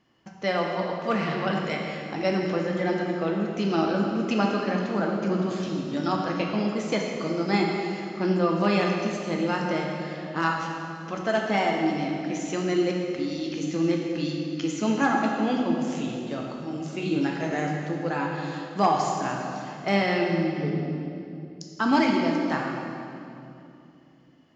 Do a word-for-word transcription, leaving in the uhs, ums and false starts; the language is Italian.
te oppo oppure a volte, magari un po' esagerando, dico l'ultima l'u l'ultima tua creatura, l'ultimo tuo figlio, no, perché comunque sia, secondo me, quando voi artisti arrivate a f portare a termine, che sia un LP, che sia un EP, che sia un brano, è comunque un figlio, come un figlio, una creatura vostra. Ehm, Amore e libertà